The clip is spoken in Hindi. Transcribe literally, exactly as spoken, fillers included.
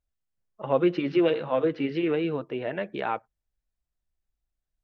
हॉबी चीज ही वही हॉबी चीज ही वही होती है ना कि आप